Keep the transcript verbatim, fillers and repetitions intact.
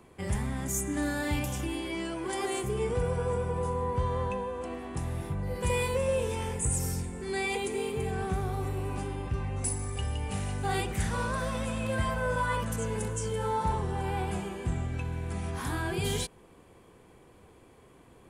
Last night here with you, maybe yes, maybe no. I kind of liked it your way, how you